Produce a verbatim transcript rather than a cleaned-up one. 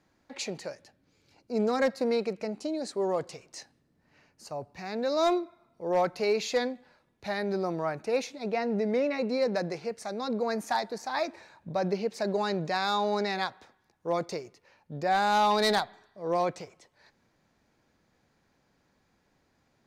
direction to it. In order to make it continuous, we rotate. So pendulum, rotation, pendulum, rotation. Again, the main idea that the hips are not going side to side, but the hips are going down and up. Rotate. Down and up. Rotate.